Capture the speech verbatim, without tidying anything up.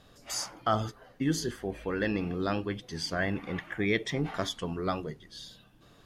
are useful for learning language design and creating custom languages.